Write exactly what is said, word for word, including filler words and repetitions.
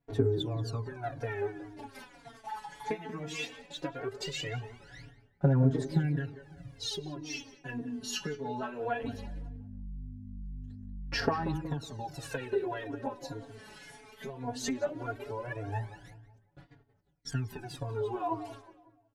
too as well, so I'll bring that down. Clean your brush, just dab it over tissue, and then we'll just kind of smudge and scribble that away. Try if possible to fade it away at the bottom. You can almost see that working already there. Same for this one as well.